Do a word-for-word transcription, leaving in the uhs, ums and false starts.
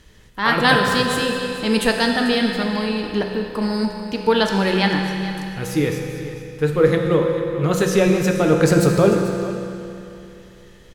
Ah, harta. Claro, sí, sí. En Michoacán también son muy, como un tipo las morelianas. Así es. Entonces, por ejemplo, no sé si alguien sepa lo que es el sotol.